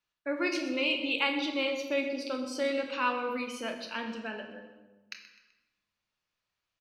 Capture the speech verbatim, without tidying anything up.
Originally, the engineers focused on solar power research and development.